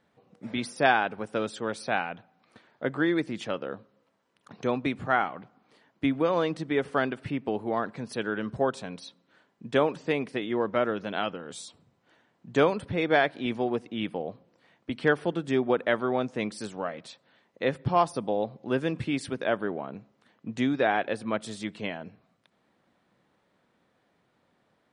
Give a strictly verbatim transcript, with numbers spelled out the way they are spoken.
Be sad with those who are sad. Agree with each other. Don't be proud. Be willing to be a friend of people who aren't considered important. Don't think that you are better than others. Don't pay back evil with evil. Be careful to do what everyone thinks is right. If possible, live in peace with everyone. Do that as much as you can.